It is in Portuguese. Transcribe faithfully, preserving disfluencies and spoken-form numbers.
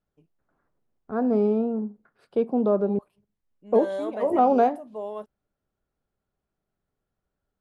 Ah, nem. Fiquei com dó da minha. Ou Não, tinha, ou mas é não, né? muito boa.